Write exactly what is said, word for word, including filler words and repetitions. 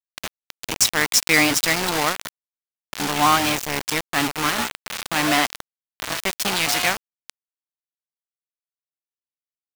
her experience during the war. Linda Wong is a dear friend of mine who I met fifteen years ago.